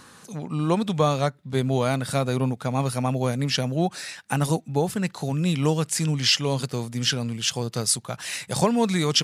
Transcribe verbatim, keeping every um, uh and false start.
לא מדובר רק במרואיין אחד, היו לנו כמה וכמה מרואיינים שאמרו, אנחנו באופן עקרוני לא רצינו לשלוח את העובדים שלנו לשחוט התעסוקה. יכול מאוד להיות